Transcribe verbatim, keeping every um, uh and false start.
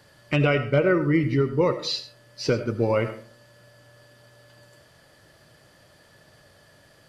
"And I'd better read your books," said the boy.